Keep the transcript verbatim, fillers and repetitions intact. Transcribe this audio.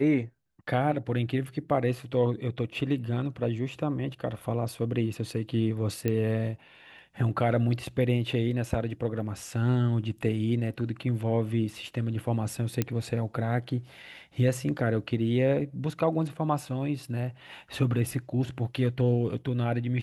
E, Cara, por incrível que pareça, eu tô, eu tô te ligando para justamente, cara, falar sobre isso. Eu sei que você é, é um cara muito experiente aí nessa área de programação, de T I, né? Tudo que envolve sistema de informação, eu sei que você é o craque. E assim, cara, eu queria buscar algumas informações, né, sobre esse curso, porque eu tô, eu tô na área de